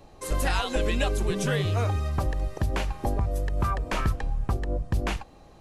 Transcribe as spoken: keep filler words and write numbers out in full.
So tired living up to a dream. Uh.